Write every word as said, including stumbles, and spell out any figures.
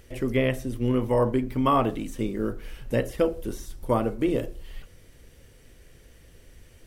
Natural gas is one of our big commodities here. That's helped us quite a bit.